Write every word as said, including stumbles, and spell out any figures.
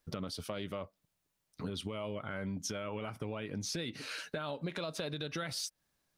done us a favour as well, and uh, we'll have to wait and see. Now, Mikel Arteta did address